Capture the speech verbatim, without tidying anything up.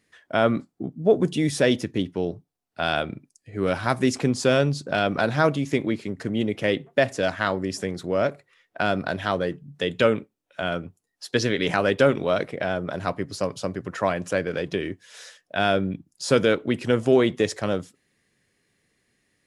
Um, what would you say to people um, who have these concerns, um, and how do you think we can communicate better how these things work, um, and how they they don't, um, specifically how they don't work, um, and how people some some people try and say that they do, um, so that we can avoid this kind of